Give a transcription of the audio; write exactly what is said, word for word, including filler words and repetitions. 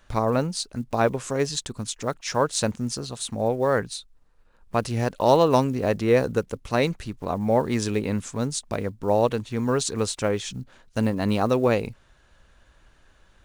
parlance and Bible phrases to construct short sentences of small words. But he had all along the idea that the plain people are more easily influenced by a broad and humorous illustration than in any other way.